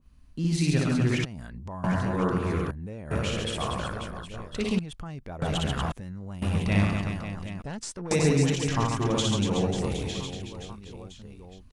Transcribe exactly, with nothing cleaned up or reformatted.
Easy to understand, barring a word here and there, says Father, taking his pipe out of his mouth and laying it down, down, down. That's the way they used to talk to us in the old days.